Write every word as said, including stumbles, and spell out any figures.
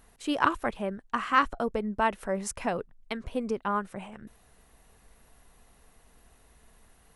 She offered him a half-open bud for his coat and pinned it on for him.